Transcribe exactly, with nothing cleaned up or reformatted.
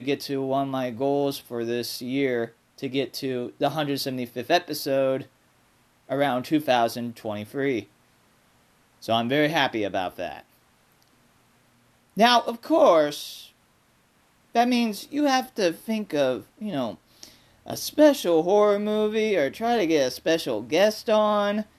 get to one of my goals for this year, to get to the one hundred seventy-fifth episode around two thousand twenty-three. So I'm very happy about that. Now, of course, that means you have to think of, you know, a special horror movie or try to get a special guest on